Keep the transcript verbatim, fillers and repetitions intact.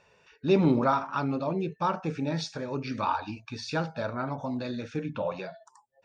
Le mura hanno da ogni parte finestre ogivali che si alternano con delle feritoie.